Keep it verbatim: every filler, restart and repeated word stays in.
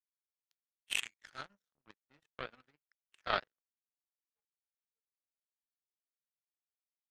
She comes with this friendly child.